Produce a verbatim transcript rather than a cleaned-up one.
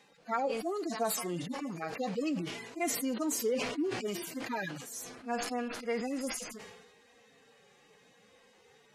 Quando as ações de combate à dengue precisam ser intensificadas. Nós temos trezentos e sessenta